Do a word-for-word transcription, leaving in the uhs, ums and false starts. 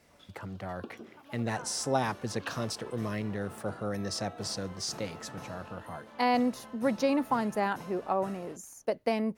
become dark. And that slap is a constant reminder for her in this episode, the stakes, which are her heart. And Regina finds out who Owen is, but then